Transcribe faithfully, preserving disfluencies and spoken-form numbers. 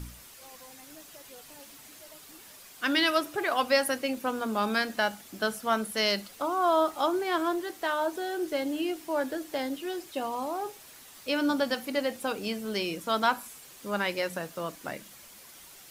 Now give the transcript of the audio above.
I mean, it was pretty obvious, I think, from the moment that this one said, oh, only a hundred thousand, Jenny, for this dangerous job. Even though they defeated it so easily. So that's when I guess I thought, like,